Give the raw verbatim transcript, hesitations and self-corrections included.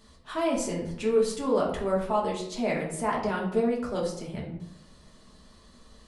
Hyacinth drew a stool up to her father's chair and sat down very close to him.